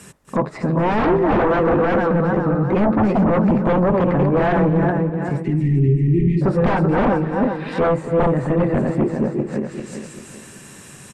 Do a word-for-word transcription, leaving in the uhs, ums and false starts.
opcional, lo voy a lograr durante un tiempo, sino que tengo que cambiar ya esos cambios, es hacer ejercicio.